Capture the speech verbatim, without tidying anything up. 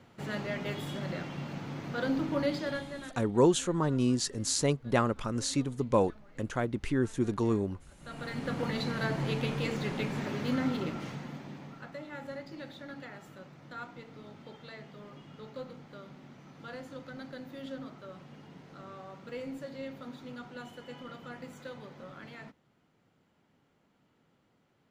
I rose from my knees and sank down upon the seat of the boat and tried to peer through the gloom.